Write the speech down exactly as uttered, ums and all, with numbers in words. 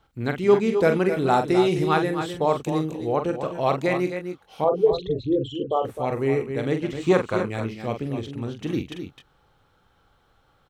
نَٹی یوگی turmeric لاتے Himalayan سپارکلِنگ water تہٕ organic harvest hair سپار for damaged ہیر کَر میانہِ شاپنگ لسٹہٕ منٛز ڈیلیٖٹ۔